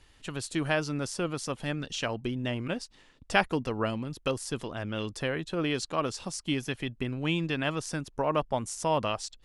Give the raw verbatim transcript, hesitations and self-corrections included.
Each of us two has, in the service of him that shall be nameless, tackled the Romans, both civil and military, till he has got as husky as if he'd been weaned and ever since brought up on sawdust.